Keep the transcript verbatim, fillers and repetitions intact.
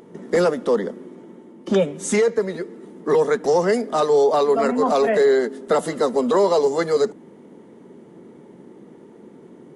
en La Victoria. ¿Quién? Siete millones. Los recogen a los a los, narco, a los que trafican con droga, a los dueños de...